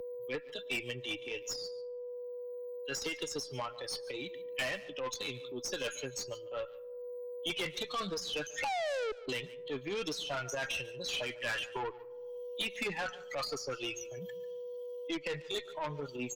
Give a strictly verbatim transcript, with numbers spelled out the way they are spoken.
with the payment details. The status is marked as paid and it also includes a reference number. You can click on this reference link to view this transaction in the Stripe dashboard. If you have to process a refund, you can click on the refund